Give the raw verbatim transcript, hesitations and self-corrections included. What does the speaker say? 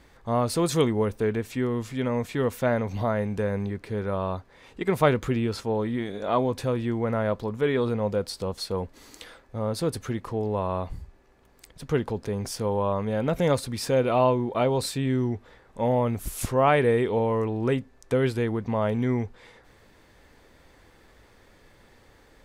Uh, so it's really worth it. If you're, you know, if you're a fan of mine, then you could, uh, you can find it pretty useful. You, I will tell you when I upload videos and all that stuff. So, uh, so it's a pretty cool, uh, it's a pretty cool thing. So, um, yeah, nothing else to be said. I'll, I will see you on Friday or late Thursday with my new